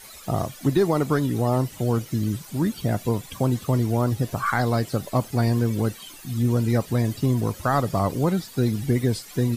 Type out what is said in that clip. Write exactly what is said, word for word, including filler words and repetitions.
Uh, we did want to bring you on for the recap of twenty twenty-one, hit the highlights of Upland and what you and the Upland team were proud about. What is the biggest thing